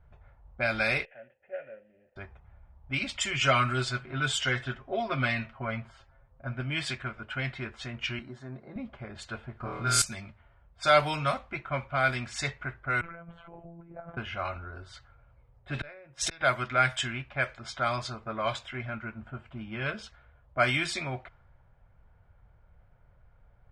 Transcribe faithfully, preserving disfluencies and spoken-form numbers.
ballet and piano music. These two genres have illustrated all the main points, and the music of the twentieth century is in any case difficult listening, so I will not be compiling separate programs for all the other genres. Today, instead, I would like to recap the styles of the last three hundred fifty years by using or